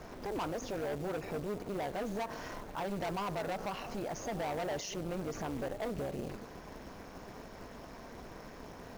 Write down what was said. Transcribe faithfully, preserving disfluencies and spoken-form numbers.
تم مصر لعبور الحدود إلى غزة عند معبر رفح في السابع والعشرين من ديسمبر الجاري.